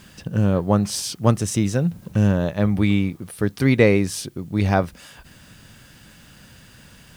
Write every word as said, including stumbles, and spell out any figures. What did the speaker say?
uh, once once a season, uh, and we for three days we have